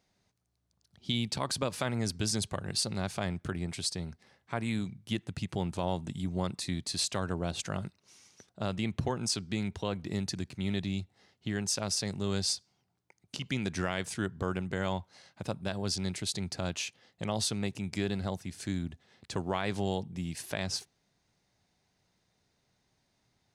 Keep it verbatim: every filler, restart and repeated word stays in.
He talks about finding his business partners, something I find pretty interesting. How do you get the people involved that you want to to start a restaurant? Uh, the importance of being plugged into the community here in South Saint Louis, keeping the drive-through at Bird and Barrel. I thought that was an interesting touch, and also making good and healthy food to rival the fast